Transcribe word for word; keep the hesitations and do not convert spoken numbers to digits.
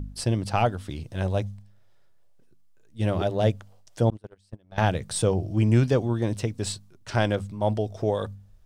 cinematography, and I like, you know, I like films that are cinematic. So we knew that we were going to take this kind of mumblecore